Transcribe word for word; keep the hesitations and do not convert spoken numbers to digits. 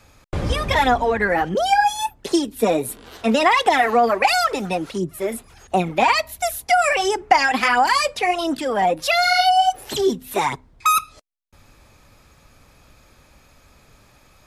You gotta order a million pizzas, and then I gotta roll around in them pizzas, and that's the story about how I turn into a giant pizza.